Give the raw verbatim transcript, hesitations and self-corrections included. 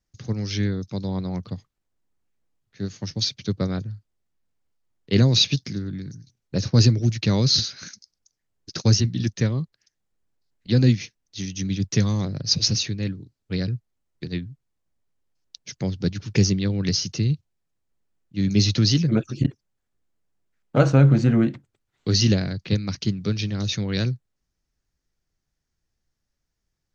prolongé euh, pendant un an encore. Donc, euh, franchement, c'est plutôt pas mal. Et là, ensuite, le, le, la troisième roue du carrosse, le troisième milieu de terrain, il y en a eu. Du, du milieu de terrain euh, sensationnel au Real, il y en a eu. Je pense, bah, du coup, Casemiro, on l'a cité. Il y a eu Mesut Ozil. Ah, c'est vrai qu'Ozil, oui. Ozil a quand même marqué une bonne génération au Real.